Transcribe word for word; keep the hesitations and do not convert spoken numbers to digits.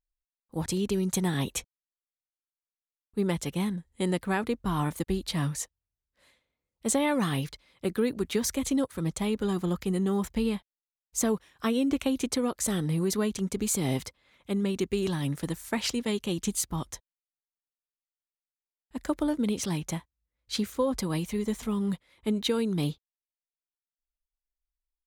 What are you doing tonight?" We met again in the crowded bar of the beach house. As I arrived, a group were just getting up from a table overlooking the North Pier, so I indicated to Roxanne, who was waiting to be served, and made a beeline for the freshly vacated spot. A couple of minutes later, she fought her way through the throng and joined me.